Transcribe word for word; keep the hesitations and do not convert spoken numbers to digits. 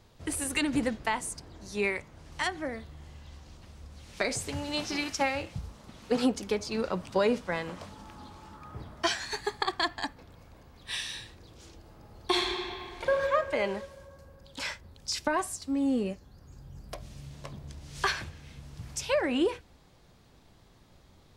This is gonna be the best year ever. First thing we need to do, Terry, we need to get you a boyfriend. It'll happen. Trust me. Uh, Terry.